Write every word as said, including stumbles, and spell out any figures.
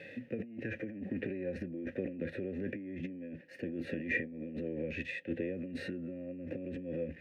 Pewnie też poziom kultury jazdy, bo już po rundach coraz lepiej jeździmy. Z tego, co dzisiaj mogłem zauważyć tutaj jadąc na, na tę rozmowę.